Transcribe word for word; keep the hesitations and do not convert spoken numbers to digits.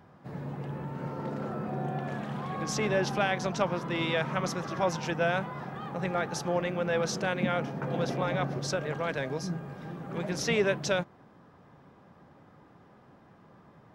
You can see those flags on top of the uh, Hammersmith Depository there. Nothing like this morning when they were standing out, almost flying up, certainly at right angles. And we can see that uh,